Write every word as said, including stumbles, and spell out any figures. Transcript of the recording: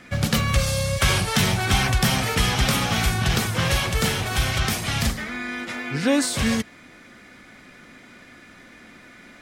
Je suis